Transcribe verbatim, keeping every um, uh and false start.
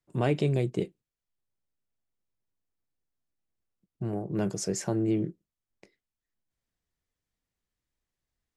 マイケンがいて、もうなんかそれさんにん、